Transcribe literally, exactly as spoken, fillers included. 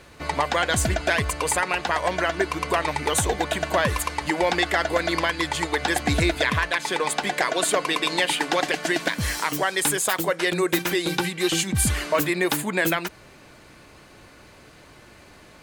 My brother sleep tight. Osama and Pa Umbra make good guano. Your soul will keep quiet. You won't make a gunny manage you with this behavior. Had that shit on speaker. What's your baby? Yes, you want a traitor. I want to say, I they know they pay in video shoots or they know food and I'm.